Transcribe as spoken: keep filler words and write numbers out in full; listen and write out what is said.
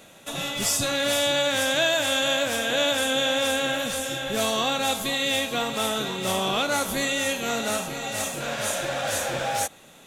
يا رفيق من لا رفيق له